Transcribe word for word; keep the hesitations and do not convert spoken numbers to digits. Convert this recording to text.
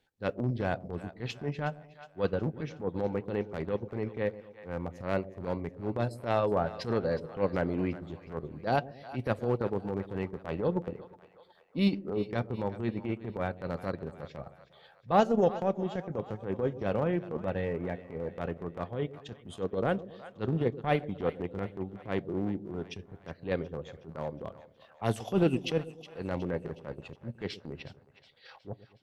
در اونجا موضوع کشف میشه و در اون کشف ما میتونیم پیدا بکنیم که مثلا کدام میکروب است و چرا در تکرار نمیروید چرا رویده. این تفاوت بود ما میتونیم که پیدا بکنیم. این گپ موضوع دیگه که باید در نظر گرفته شود. بعض اوقات میشه که دکتر طبیبای جراحی برای یک برای گرده هایی که چشم بسیار دارن در اونجا یک پایپ ایجاد میکنن که اون پایپ اون چشم تخلیه میشه به شکل دوامدار. از خود از چرک نمونه گرفته میشه، کشف میشه.